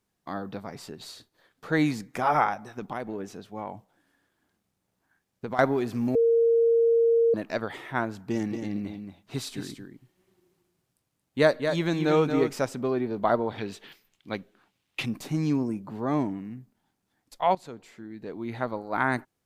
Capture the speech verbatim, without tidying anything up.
our devices. Praise God, the Bible is as well. The Bible is more than it ever has been in, in history. history. Yet, Yet even, even though, though the accessibility of the Bible has like continually grown, it's also true that we have a lack